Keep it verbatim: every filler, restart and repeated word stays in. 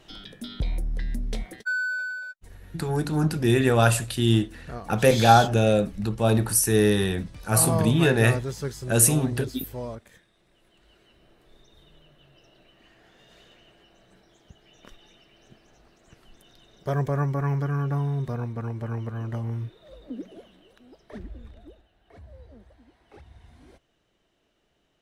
Muito, muito, muito dele. Eu acho que Oh, a sh- pegada do Pânico ser a oh my sobrinha, god, né? this looks Assim, annoying pra as mim, fuck. Ba-dum, ba-dum, ba-dum, ba-dum, ba-dum, ba-dum, ba-dum, ba-dum, ba-dum.